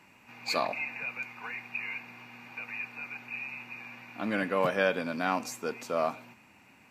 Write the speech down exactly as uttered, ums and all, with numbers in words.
So I'm going to go ahead and announce that uh,